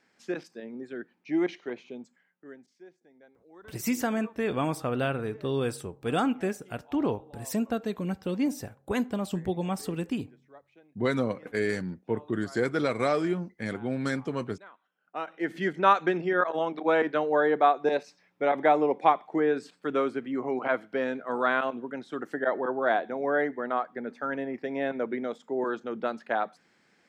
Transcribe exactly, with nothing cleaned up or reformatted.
insisting, these are Jewish Christians who are insisting that in order Precisamente vamos a hablar de todo eso, pero antes, Arturo, preséntate con nuestra audiencia. Cuéntanos un poco más sobre ti. Bueno, eh, por curiosidad de la radio, en algún momento me presenté. Uh, if you've not been here along the way, don't worry about this, but I've got a little pop quiz for those of you who have been around. We're going to sort of figure out where we're at. Don't worry, we're not going to turn anything in. There'll be no scores, no dunce caps.